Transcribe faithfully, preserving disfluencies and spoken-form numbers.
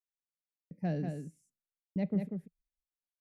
because necrophilia